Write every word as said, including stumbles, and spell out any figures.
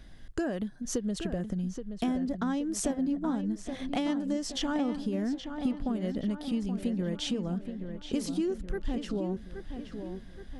Good, said Mister Good, Bethany. Said Mister And Bethany. I'm seventy-one, and, and this child and here, this child he pointed here, an accusing finger at Sheila, is youth perpetual.